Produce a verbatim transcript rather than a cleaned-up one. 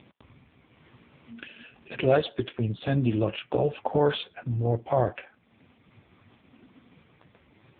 It lies between Sandy Lodge Golf Course and Moor Park.